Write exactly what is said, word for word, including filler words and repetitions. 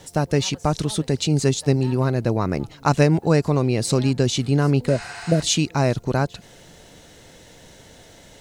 state și patru sute cincizeci de milioane de oameni. Avem o economie solidă și dinamică, dar și aer curat,